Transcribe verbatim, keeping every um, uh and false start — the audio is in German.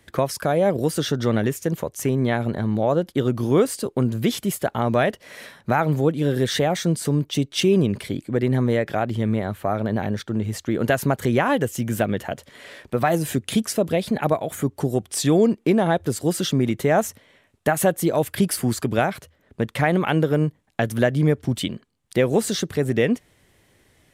Politkovskaja, russische Journalistin, vor zehn Jahren ermordet. Ihre größte und wichtigste Arbeit waren wohl ihre Recherchen zum Tschetschenienkrieg. Über den haben wir ja gerade hier mehr erfahren in einer Stunde History. Und das Material, das sie gesammelt hat, Beweise für Kriegsverbrechen, aber auch für Korruption innerhalb des russischen Militärs, das hat sie auf Kriegsfuß gebracht mit keinem anderen als Wladimir Putin. Der russische Präsident